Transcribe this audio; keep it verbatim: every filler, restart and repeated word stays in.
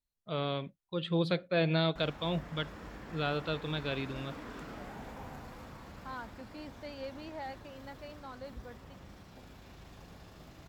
अ, कुछ हो सकता है ना कर पाऊँ, बट ज़्यादातर तो मैं कर ही दूंगा। हाँ, क्योंकि इससे ये भी है कहीं ना कहीं नॉलेज बढ़ती